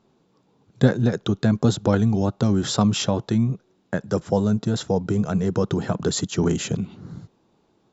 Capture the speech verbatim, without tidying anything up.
that led to tempers boiling water with some shouting at the volunteers for being unable to help the situation